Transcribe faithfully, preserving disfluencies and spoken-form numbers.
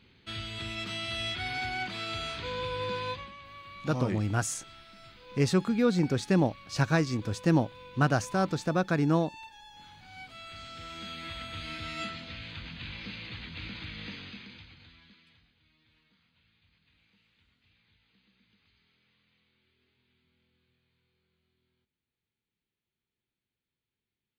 だと思います、はい、職業人としても社会人としてもまだスタートしたばかりの